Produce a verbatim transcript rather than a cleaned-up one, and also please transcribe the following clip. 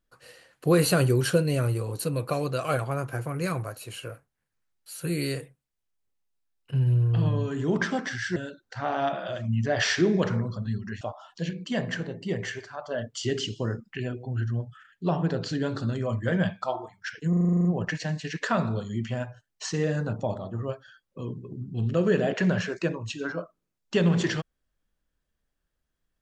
不会像油车那样有这么高的二氧化碳排放量吧？其实，所以，嗯，呃，油车只是它，呃，你在使用过程中可能有这些放，但是电车的电池，它在解体或者这些过程中浪费的资源可能要远远高过油车。因为我之前其实看过有一篇 C N N 的报道，就是说，呃，我们的未来真的是电动汽车车，电动汽车。